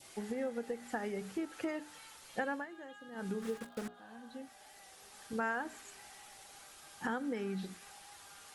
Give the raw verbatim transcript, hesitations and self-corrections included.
Viu? Eu vou ter que sair aqui, porque era mais essa minha dúvida, que ficando tarde. Mas, amei, gente.